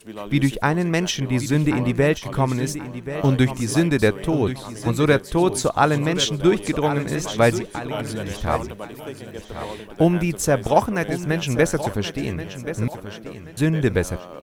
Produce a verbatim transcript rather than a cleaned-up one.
Wie durch einen Menschen die Sünde in die Welt gekommen ist und durch die Sünde der Tod, und so der Tod zu allen Menschen durchgedrungen ist, weil sie alle gesündigt haben. Um die Zerbrochenheit des Menschen besser zu verstehen, Sünde besser